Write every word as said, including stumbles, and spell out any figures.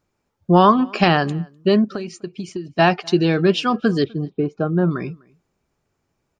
Wang can then place the pieces back to their original positions based on memory.